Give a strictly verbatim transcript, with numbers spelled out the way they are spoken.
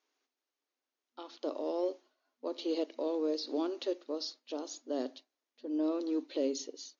After all, what he had always wanted was just that, to know new places.